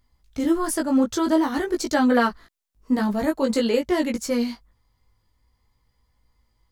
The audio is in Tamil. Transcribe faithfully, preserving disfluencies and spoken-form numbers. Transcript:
திருவாசகம் முற்றோதல் ஆரம்பிச்சுட்டாங்களா? நான் வர கொஞ்சம் லேட் ஆகிடுச்சே.